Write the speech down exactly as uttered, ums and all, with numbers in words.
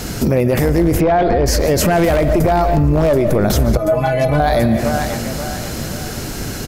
de la inteligencia artificial es, es una dialéctica muy habitual en su momento. Una guerra entre